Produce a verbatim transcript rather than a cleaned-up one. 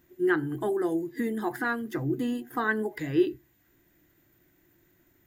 銀澳路勸學生早啲返屋企